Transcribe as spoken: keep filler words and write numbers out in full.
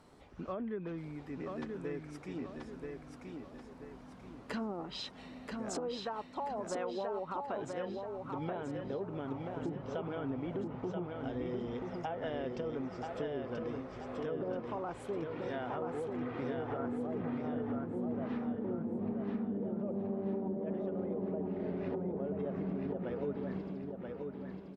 Only the the the the skin, the skin. Gosh, gosh. So if that tall, then what will happen? Then what will happen? The man, the old man, somewhere in the middle, somewhere. And I uh, tell them the stories and they tell them. Fall asleep. Yeah, fall asleep. Yeah. Additionally, well, they are sitting here by old man, here by old man.